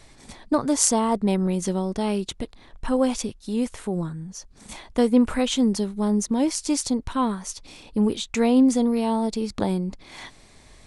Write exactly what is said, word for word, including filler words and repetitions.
Not the sad memories of old age, but poetic, youthful ones, those impressions of one's most distant past in which dreams and realities blend.